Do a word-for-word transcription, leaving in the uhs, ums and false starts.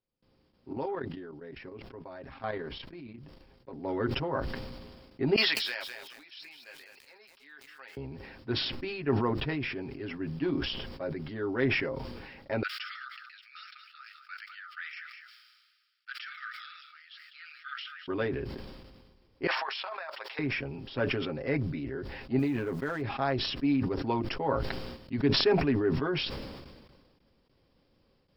Lower gear ratios provide higher speed, but lower torque. In these examples, we've seen that in any gear train, the speed of rotation is reduced by the gear ratio, and the torque is multiplied by the gear ratio. The two are always inversely related. If for some application, such as an egg beater, you needed a very high speed with low torque, you could simply reverse